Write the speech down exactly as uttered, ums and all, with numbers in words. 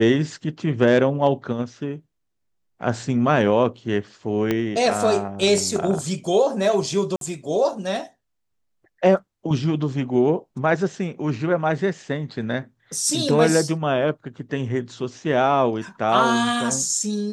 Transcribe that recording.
Eis que tiveram um alcance assim maior, que foi É, foi a, esse o a- Vigor, né? O Gil do Vigor, né? é o Gil do Vigor, mas assim, o Gil é mais recente, né? Sim, Então ele é de mas uma época que tem rede social e tal, ah, então sim,